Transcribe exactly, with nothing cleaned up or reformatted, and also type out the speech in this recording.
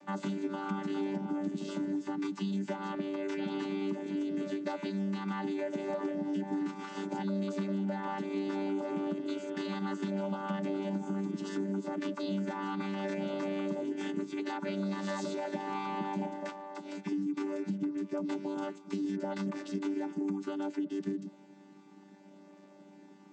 Beat and she be a food and a feed it.